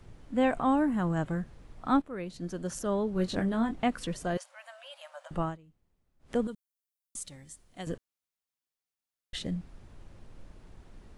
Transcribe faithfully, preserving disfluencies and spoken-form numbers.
There are, however, operations of the soul which are not exercised through the medium of the body, though the body ministers as its function.